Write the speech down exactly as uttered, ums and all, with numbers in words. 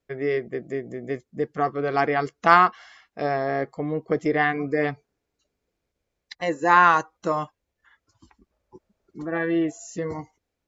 de- de- de- de- de- de- proprio della realtà, eh, comunque ti rende... Esatto, bravissimo.